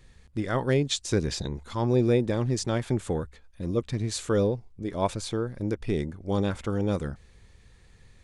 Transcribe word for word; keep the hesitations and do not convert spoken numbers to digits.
The outraged citizen calmly laid down his knife and fork and looked at his frill, the officer, and the pig, one after another.